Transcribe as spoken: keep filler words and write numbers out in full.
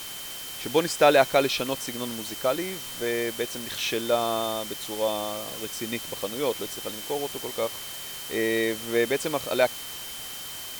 שבו ניסתה להקה לשנות סגנון מוזיקלי, ובעצם נכשלה בצורה רצינית בחנויות, לא הצליחה למכור אותו כל כך, ובעצם הלהקה